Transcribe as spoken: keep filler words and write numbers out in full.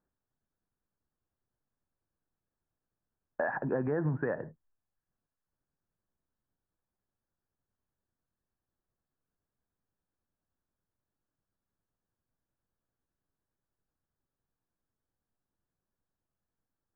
جهاز مساعد.